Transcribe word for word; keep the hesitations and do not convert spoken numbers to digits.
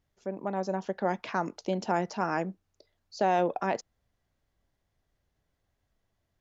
When I was in Africa, I camped the entire time. So I